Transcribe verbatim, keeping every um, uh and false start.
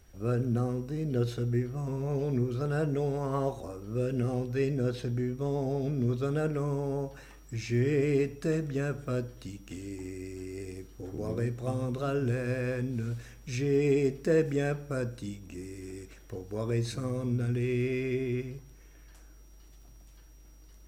Venant des noces buvons, nous en allons, revenant des noces buvons, nous en allons. J'étais bien fatigué, pour boire et prendre haleine. J'étais bien fatigué, pour boire et s'en aller.